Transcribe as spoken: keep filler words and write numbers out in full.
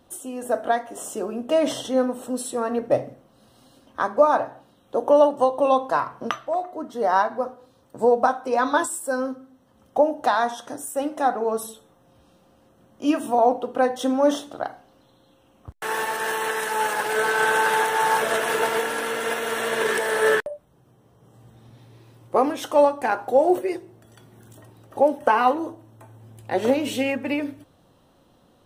Precisa para que seu intestino funcione bem. Agora, eu vou colocar um pouco de água, vou bater a maçã com casca, sem caroço, e volto para te mostrar. Vamos colocar couve com talo, a gengibre,